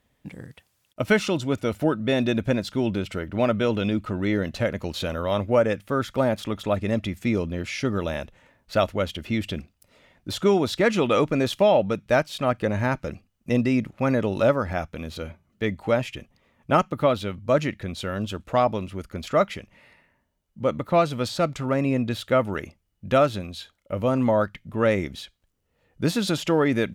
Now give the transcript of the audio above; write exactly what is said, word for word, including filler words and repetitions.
Officials with the Fort Bend Independent School District want to build a new career and technical center on what at first glance looks like an empty field near Sugar Land, southwest of Houston. The school was scheduled to open this fall, but that's not going to happen. Indeed, when it'll ever happen is a big question. Not because of budget concerns or problems with construction, but because of a subterranean discovery, dozens of unmarked graves. This is a story that